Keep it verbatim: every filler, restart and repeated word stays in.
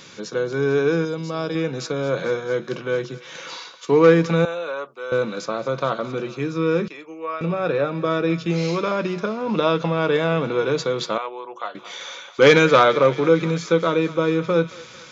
ምስለ ዝማሬ ንሰግድ ለኪ ሶበይትነ በመጽሐፈ ተአምርኪ ዝኪ ጉዋን ማርያም ባርኪ ወላዲተ አምላክ ማርያም እንበለ ሰብሳብ ወሩካቢ በይነዛ አቅረኩ ለኪ ንስተ ቃለ ይባይ